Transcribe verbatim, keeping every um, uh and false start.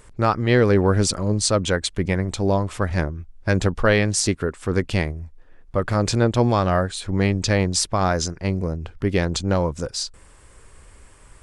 Not merely were his own subjects beginning to long for him, and to pray in secret for the king, but continental monarchs who maintained spies in England began to know of this.